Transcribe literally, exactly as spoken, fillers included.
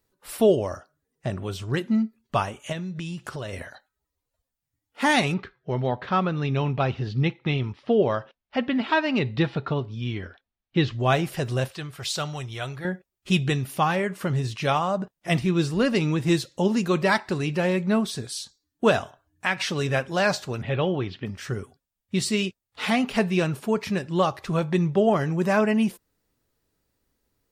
four, and was written by M B Clare. Hank, or more commonly known by his nickname Four, had been having a difficult year. His wife had left him for someone younger, he'd been fired from his job, and he was living with his oligodactyly diagnosis. Well, actually that last one had always been true. You see, Hank had the unfortunate luck to have been born without any